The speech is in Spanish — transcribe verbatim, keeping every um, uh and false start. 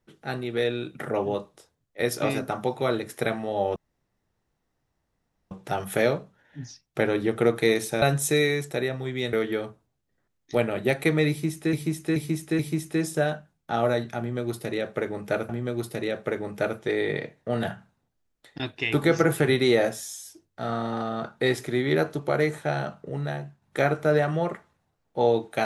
a nivel robot. Es, o sea, Sí, tampoco al extremo tan feo, sí. pero yo creo que esa balance estaría muy bien, creo yo. Bueno, ya que me dijiste, dijiste, dijiste, dijiste esa, ahora a mí me gustaría preguntar, a mí me gustaría preguntarte una. Ok, ¿Tú qué preferirías? Ah, ¿escribir a tu pareja una carta de amor o